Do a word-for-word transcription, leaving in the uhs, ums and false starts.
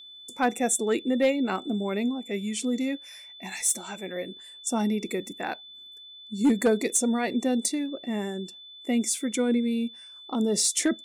podcast late in the day, not in the morning like I usually do, and I still haven't written, so I need to go do that. You go get some writing done too, and thanks for joining me on this trip